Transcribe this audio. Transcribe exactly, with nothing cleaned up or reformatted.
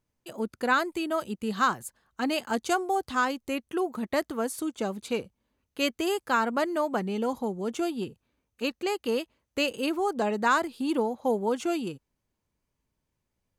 ઉત્ક્રાંતિનો ઇતિહાસ, અને અચંબો થાય તેટલું ઘટત્વ સૂચવ છે, કે તે કાર્બનનો બનેલો હોવો જોઈએ, એટલે કે તે એવો દળદાર હીરો હોવો જોઈએ.